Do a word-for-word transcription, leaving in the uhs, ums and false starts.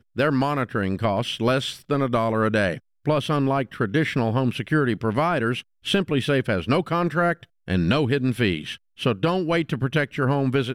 their monitoring costs less than a dollar a day. Plus, unlike traditional home security providers, SimpliSafe has no contract and no hidden fees. So don't wait to protect your home. Visit